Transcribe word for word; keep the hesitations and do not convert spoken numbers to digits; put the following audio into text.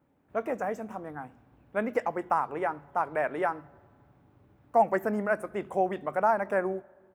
แล้วแกจะให้ฉันทำยังไงแล้วนี่แกเอาไปตากหรือยังตากแดดหรือยังกล่องไปรษณีย์มันอาจจะติดโควิดมาก็ได้นะแกรู้